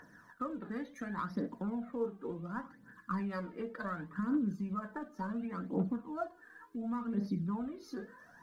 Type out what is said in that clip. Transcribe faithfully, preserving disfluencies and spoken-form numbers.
რომ დღეს ჩვენ ასე კომფორტულად აი ამ ეკრანთან ვზივართ და ძალიან კომფორტულად უმაღლესი დონის